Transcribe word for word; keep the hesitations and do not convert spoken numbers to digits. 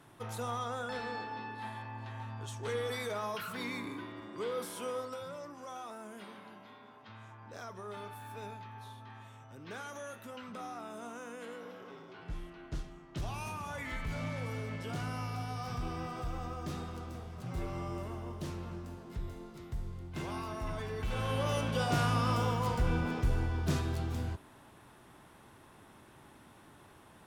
Never fits and never combines. Are you going down? Are you going down?